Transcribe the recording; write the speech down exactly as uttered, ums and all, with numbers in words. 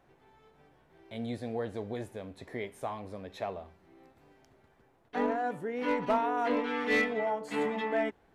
and using words of wisdom to create songs on the cello. Everybody wants to make